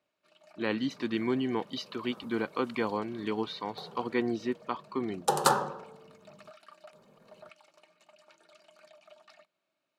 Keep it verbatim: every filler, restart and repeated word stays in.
La liste des monuments historiques de la Haute-Garonne les recense, organisée par commune.